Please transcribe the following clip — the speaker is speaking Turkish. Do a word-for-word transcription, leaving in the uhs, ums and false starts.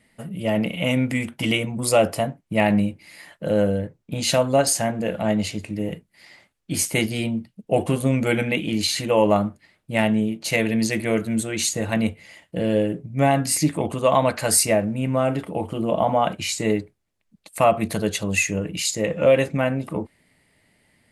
Yani en büyük dileğim bu zaten. Yani e, inşallah sen de aynı şekilde istediğin, okuduğun bölümle ilişkili olan, yani çevremizde gördüğümüz o işte hani e, mühendislik okudu ama kasiyer, mimarlık okudu ama işte fabrikada çalışıyor, işte öğretmenlik